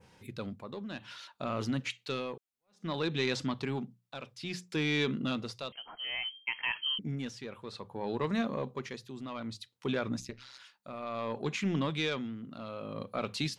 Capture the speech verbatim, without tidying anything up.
и тому подобное. А, значит, у вас на лейбле, я смотрю, артисты достаточно не сверхвысокого уровня по части узнаваемости, популярности. Очень многие артисты